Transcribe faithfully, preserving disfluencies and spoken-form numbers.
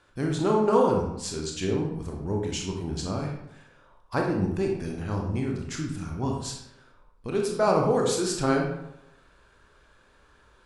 "There's no knowing," says Jim, with a roguish look in his eye. "I didn't think then how near the truth I was. But it's about a horse this time."